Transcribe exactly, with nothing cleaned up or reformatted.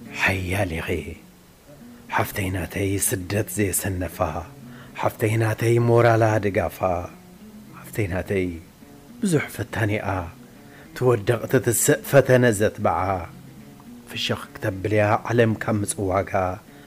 حيالي حفتيناتي سدت زي سنفا حفتيناتي مورالا دقافا حفتيناتي بزح فتانيئة تودقت تسقفة نزت بعا في الشخ كتب ليها علم كم سواقا